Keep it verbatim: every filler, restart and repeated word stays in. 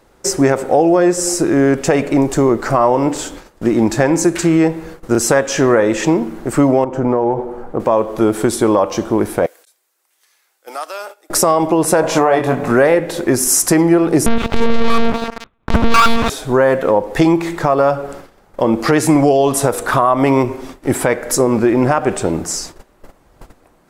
We have always uh, take into account the intensity, the saturation, if we want to know about the physiological effect. Another example, saturated red is stimul is red or pink color on prison walls have calming effects on the inhabitants.